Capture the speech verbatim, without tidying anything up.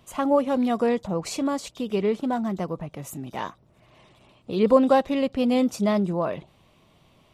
상호 협력을 더욱 심화시키기를 희망한다고 밝혔습니다. 일본과 필리핀은 지난 유월